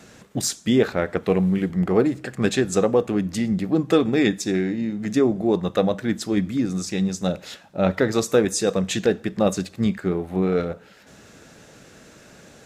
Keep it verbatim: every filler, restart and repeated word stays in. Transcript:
успеха, о котором мы любим говорить, как начать зарабатывать деньги в интернете и где угодно, там открыть свой бизнес, я не знаю, как заставить себя там читать пятнадцать книг в